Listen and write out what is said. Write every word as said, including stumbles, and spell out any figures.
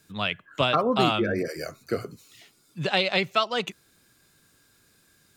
like, but I will be, um, yeah, yeah, yeah. Go ahead. I, I felt like